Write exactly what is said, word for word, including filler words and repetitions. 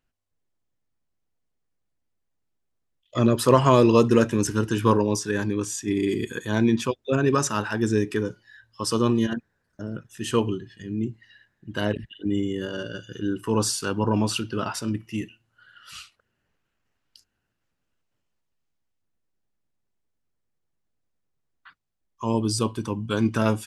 انا بصراحه لغايه دلوقتي ما سافرتش بره مصر يعني، بس يعني ان شاء الله يعني بسعى لحاجه زي كده، خاصه يعني آه، في شغل، فاهمني؟ انت عارف يعني آه، الفرص بره مصر بتبقى احسن بكتير. اه بالظبط. طب انت